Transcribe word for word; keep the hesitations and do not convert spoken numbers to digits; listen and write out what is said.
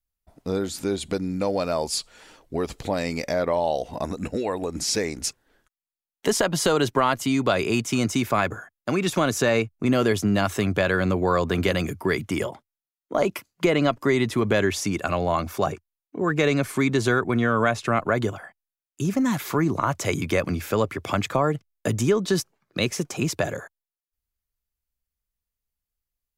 There's there's been no one else worth playing at all on the New Orleans Saints. This episode is brought to you by A T and T Fiber. And we just want to say, we know there's nothing better in the world than getting a great deal. Like getting upgraded to a better seat on a long flight. Or getting a free dessert when you're a restaurant regular. Even that free latte you get when you fill up your punch card, a deal just makes it taste better.